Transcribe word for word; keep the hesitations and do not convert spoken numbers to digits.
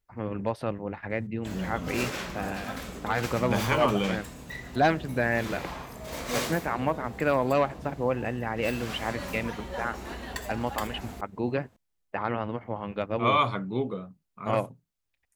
والبصل والحاجات دي ومش عارف ايه، فكنت عايز اجربها دهان بصراحه ولا ايه؟ يعني. لا مش الدهان لا. فسمعت عن مطعم كده والله، واحد صاحبي هو اللي قال لي عليه، قال له مش عارف جامد وبتاع. المطعم اسمه حجوجة، تعالوا هنروح وهنجربه. اه حجوجة اه. عارفه.